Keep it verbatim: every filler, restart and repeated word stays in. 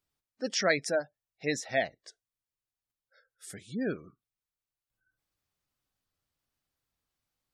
The traitor his head. For you,